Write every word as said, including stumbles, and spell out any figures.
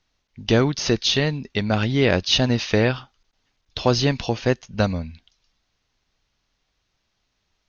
Gao Tse-Tchen est marié à Tchanefer, troisième prophète d'Amon.